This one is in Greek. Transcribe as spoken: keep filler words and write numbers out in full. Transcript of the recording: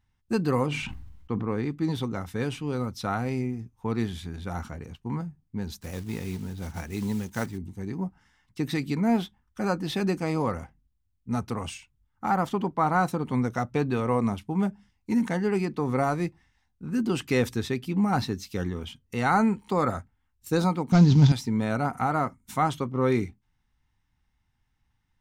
Δεν τρως το πρωί, πίνεις τον καφέ σου, ένα τσάι χωρίς ζάχαρη, ας πούμε, με στέβια ή με ζαχαρίνη ή με κάτι του κατοίκου, και ξεκινάς κατά τις έντεκα η ώρα να τρως. Άρα αυτό το παράθυρο των δεκαπέντε ωρών, ας πούμε, είναι καλύτερο, γιατί το βράδυ δεν το σκέφτεσαι, κοιμάσαι έτσι κι αλλιώς. Εάν τώρα θες να το κάνεις μέσα στη μέρα, άρα φας το πρωί,